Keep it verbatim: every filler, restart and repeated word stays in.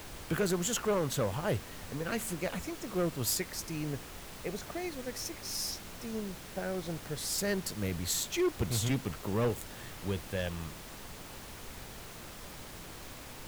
because it was just growing so high. I mean, I forget, I think the growth was sixteen, it was crazy, it was like sixteen thousand percent maybe. Stupid, mm-hmm. stupid growth with um,